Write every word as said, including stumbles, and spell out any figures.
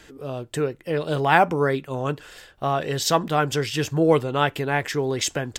uh, to elaborate on, uh, is sometimes there's just more than I can actually spend